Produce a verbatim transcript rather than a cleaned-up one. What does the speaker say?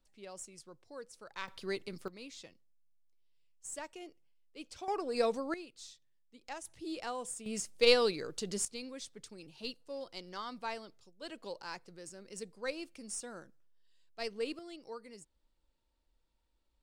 P L C's reports for accurate information. Second, they totally overreach. The S P L C's failure to distinguish between hateful and nonviolent political activism is a grave concern. By labeling organizations